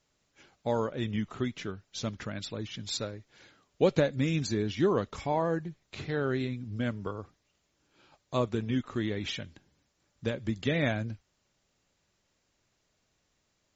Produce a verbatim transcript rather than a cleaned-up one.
or a new creature, some translations say. What that means is you're a card-carrying member of the new creation that began